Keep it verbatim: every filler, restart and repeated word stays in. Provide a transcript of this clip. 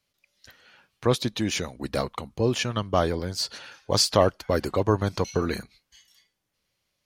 Prostitution without compulsion and violence was started by the government of Berlin.